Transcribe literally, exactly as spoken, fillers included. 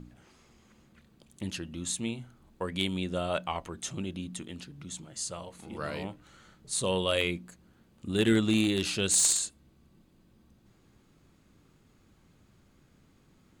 introduced me or gave me the opportunity to introduce myself, you right. know? So, like, literally, it's just